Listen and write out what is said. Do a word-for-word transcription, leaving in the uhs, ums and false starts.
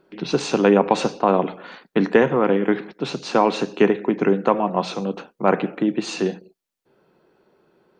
See leiab aset ajal, mil terrori rühmitused sealseid kirikuid ründama on asunud, märgib B B C.